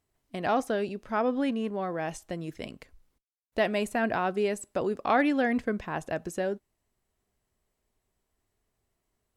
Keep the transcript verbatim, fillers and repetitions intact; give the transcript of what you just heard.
And also, you probably need more rest than you think. That may sound obvious, but we've already learned from past episodes